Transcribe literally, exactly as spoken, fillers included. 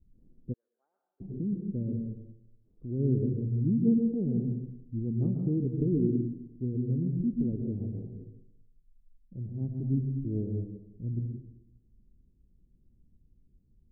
The king said, "Swear that when you get home, you will not go to bathe where many people are gathered." And Hassebu swore, and